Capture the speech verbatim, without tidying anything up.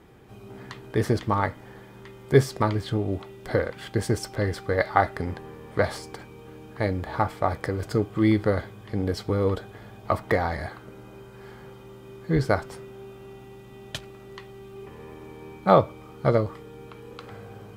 This is my, this is my little perch. This is the place where I can rest and have like a little breather in this world of Gaia. Who's that? Oh, hello.